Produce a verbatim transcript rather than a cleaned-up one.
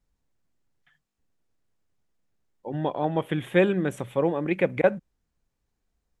هم هم في الفيلم سفروهم امريكا بجد؟